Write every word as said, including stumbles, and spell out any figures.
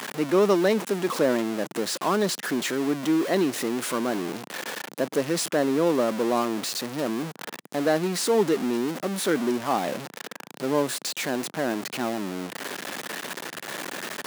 They go the length of declaring that this honest creature would do anything for money, that the Hispaniola belonged to him, and that he sold it me absurdly high, the most transparent calumny.